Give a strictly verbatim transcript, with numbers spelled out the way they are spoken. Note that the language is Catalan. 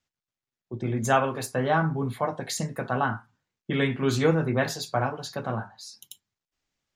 Utilitzava el castellà amb un fort accent català i la inclusió de diverses paraules catalanes.